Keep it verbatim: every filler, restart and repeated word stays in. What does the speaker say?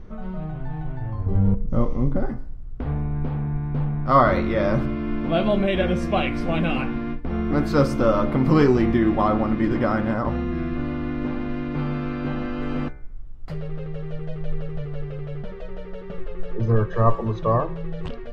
Oh, okay. Alright, yeah. Level made out of spikes, why not? Let's just uh, completely do why I want to be the guy now. Is there a trap on the star?